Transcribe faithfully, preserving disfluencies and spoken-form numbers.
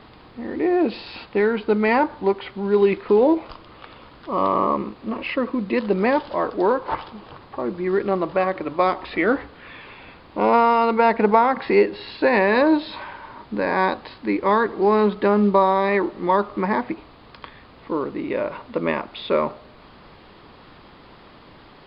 There it is. There's the map. Looks really cool. Um, not sure who did the map artwork. Probably be written on the back of the box here. Uh, on the back of the box it says that the art was done by Mark Mahaffey for the uh, the map. So